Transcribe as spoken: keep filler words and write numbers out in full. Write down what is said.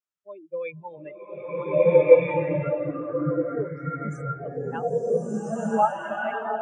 point going home at